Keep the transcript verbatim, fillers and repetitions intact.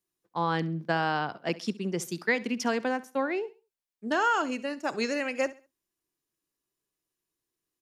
on the like keeping the secret. Did he tell you about that story? No, he didn't tell we didn't even get